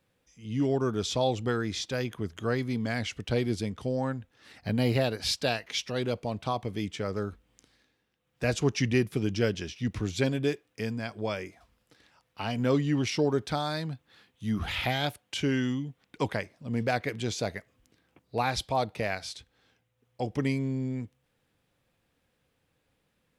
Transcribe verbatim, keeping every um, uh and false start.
you ordered a Salisbury steak with gravy, mashed potatoes, and corn, and they had it stacked straight up on top of each other. That's what you did for the judges. You presented it in that way. I know you were short of time. You have to... Okay, let me back up just a second. Last podcast, opening